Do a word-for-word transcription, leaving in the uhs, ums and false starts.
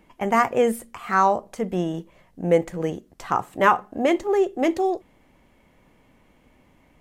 And that is how to be mentally tough. Now, mentally, mental,